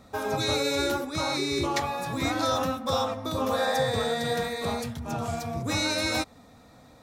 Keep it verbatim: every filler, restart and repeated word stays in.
We, we, we gonna bump away.